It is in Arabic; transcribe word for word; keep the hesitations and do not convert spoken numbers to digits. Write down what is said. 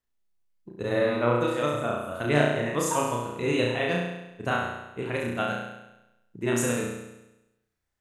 آه، لو اديت خيارات هتعرف، خليها يعني، بص حاول تفكر ايه هي الحاجه بتاعتك، ايه الحاجات اللي بتاعتك. اديني امثله كده.